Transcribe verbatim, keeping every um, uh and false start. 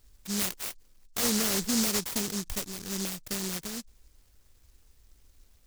Nick. Oh no, he muttered something pertinent, remarked her mother.